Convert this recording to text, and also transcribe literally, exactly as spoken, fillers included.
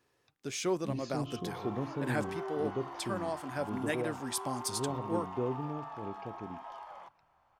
the show that I'm about to do and have people turn off and have negative responses to it. Or